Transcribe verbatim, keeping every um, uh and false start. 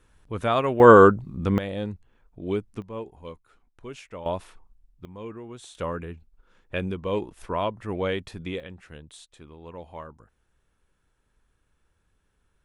Without a word, the man with the boat hook pushed off, the motor was started, and the boat throbbed her way to the entrance to the little harbor.